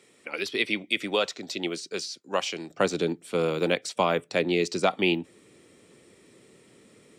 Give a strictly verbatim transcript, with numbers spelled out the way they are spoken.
No, this, if he if he were to continue as, as Russian president for the next five, ten years, does that mean